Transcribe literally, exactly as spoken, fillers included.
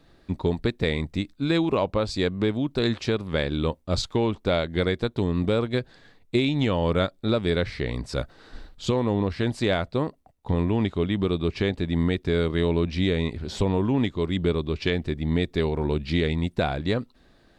incompetenti, l'Europa si è bevuta il cervello, ascolta Greta Thunberg e ignora la vera scienza. Sono uno scienziato, con l'unico libero docente di meteorologia, sono l'unico libero docente di meteorologia in Italia,